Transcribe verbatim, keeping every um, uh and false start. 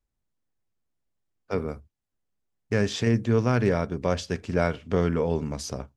Evet. Ya şey diyorlar ya abi, baştakiler böyle olmasa.